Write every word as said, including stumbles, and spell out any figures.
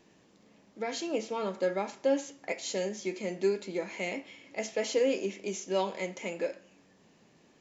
Brushing is one of the roughest actions you can do to your hair especially if it's long and tangled